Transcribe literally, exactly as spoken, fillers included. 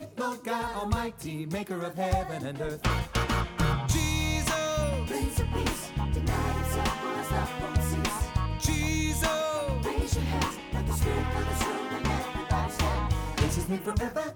Lord God Almighty, maker of heaven and earth. Jesus, Prince of Peace, denied himself, will his love won't cease. Jesus, raise your hands, let the Spirit fill this room and everybody stand. This is me forever.